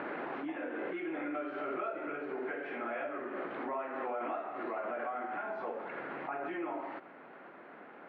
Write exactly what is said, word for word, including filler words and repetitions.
you know, even in the most overtly political fiction I ever write or I'm likely to write, like Iron Council, I do not